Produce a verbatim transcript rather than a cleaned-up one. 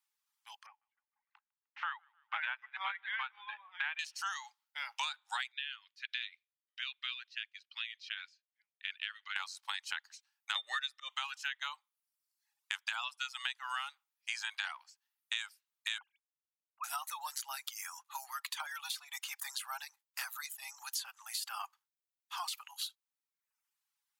True. But that, but, but that is true. Yeah. But right now, today, Bill Belichick is playing chess and everybody else is playing checkers. Now, where does Bill Belichick go? If Dallas doesn't make a run, he's in Dallas. If if without the ones like you who work tirelessly to keep things running, everything would suddenly stop. Hospitals,